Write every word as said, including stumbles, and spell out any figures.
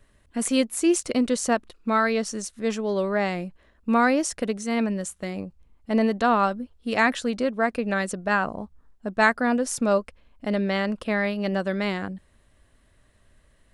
As he had ceased to intercept Marius's visual array, Marius could examine this thing, and in the daub he actually did recognize a battle, a background of smoke, and a man carrying another man.